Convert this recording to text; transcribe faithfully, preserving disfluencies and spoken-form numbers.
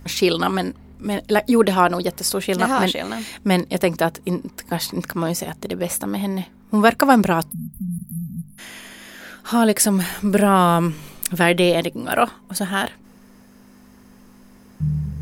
skillnad, men, men eller, jo, det har nog jättestor skillnad, men, skillnad. Men jag tänkte att inte, kanske inte kan man ju säga att det är det bästa med henne. Hon verkar vara en bra, ha liksom bra värderingar och, och så här.